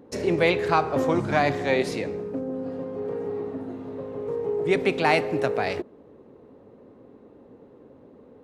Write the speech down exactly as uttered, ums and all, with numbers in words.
Im Weltcup erfolgreich realisieren. Wir begleiten dabei.